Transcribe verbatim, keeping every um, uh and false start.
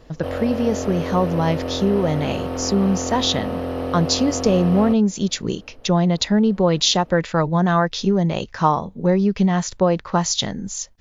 of the previously held live Q and A Zoom session on Tuesday mornings each week. Join attorney Boyd Shepard for a one-hour Q and A call where you can ask Boyd questions.